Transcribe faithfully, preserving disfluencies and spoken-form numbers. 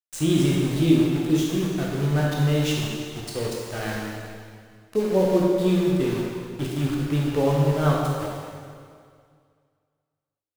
It's easy for you because you have an imagination, he told Diana. But what would you do if you had been born without one?